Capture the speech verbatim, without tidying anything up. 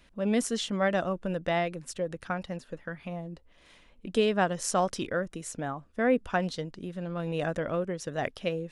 When Missus Shimerda opened the bag and stirred the contents with her hand, it gave out a salty, earthy smell, very pungent even among the other odors of that cave.